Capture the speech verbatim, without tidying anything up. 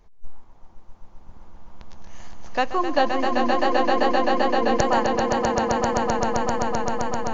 В каком году